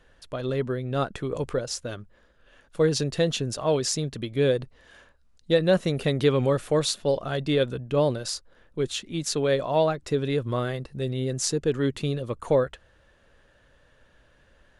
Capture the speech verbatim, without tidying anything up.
by laboring not to oppress them, for his intentions always seem to be good. Yet nothing can give a more forceful idea of the dullness which eats away all activity of mind than the insipid routine of a court.